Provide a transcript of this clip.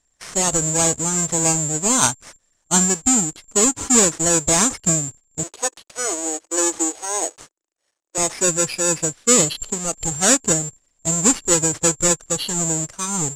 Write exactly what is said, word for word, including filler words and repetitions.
sad and white lines along the rocks. On the beach, great seals lay basking and kept time with lazy hats, while silver shores of fish came up to hearken and whispered as they broke the shining calm.